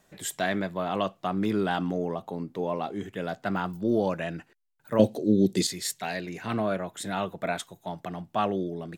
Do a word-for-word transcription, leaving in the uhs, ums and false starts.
emme voi aloittaa millään muulla kuin tuolla yhdellä tämän vuoden rock-uutisista, eli Hanoi Rocksin alkuperäiskokoonpanon paluulla,